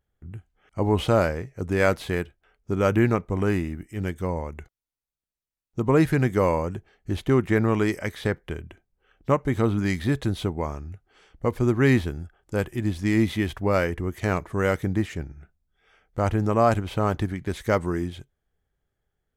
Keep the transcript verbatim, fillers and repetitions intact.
I will say at the outset that I do not believe in a God. The belief in a God is still generally accepted, not because of the existence of one, but for the reason that it is the easiest way to account for our condition. But in the light of scientific discoveries